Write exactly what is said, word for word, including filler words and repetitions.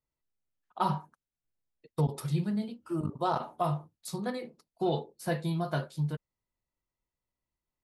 あ、えっと、鶏胸肉は、あ、そんなに、こう、最近また筋トレ